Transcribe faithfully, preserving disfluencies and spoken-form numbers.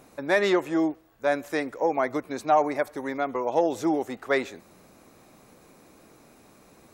And many of you then think, oh my goodness, now we have to remember a whole zoo of equations.